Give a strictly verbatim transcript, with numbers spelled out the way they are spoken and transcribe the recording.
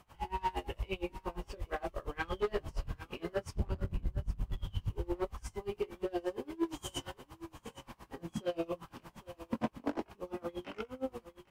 add a plastic wrap around it, and that's what it looks like it does. And so, so when I remove